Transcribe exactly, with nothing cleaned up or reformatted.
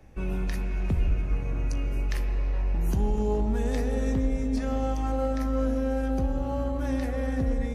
वो